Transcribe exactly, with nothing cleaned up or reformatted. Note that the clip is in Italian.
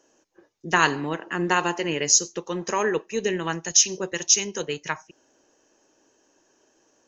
Dalmor andava a tenere sotto controllo più del novantacinque per cento dei traffici.